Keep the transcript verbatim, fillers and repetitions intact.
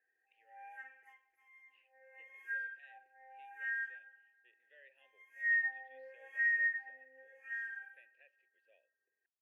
Here I am. So, and he writes down, very humble. How much did you sell that website for? It's a fantastic result.